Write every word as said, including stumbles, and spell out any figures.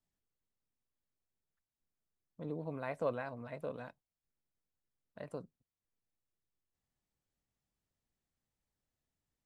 ไม่รู้ผมไลฟ์สดแล้วผมไลฟ์สดแล้วไลฟ์สด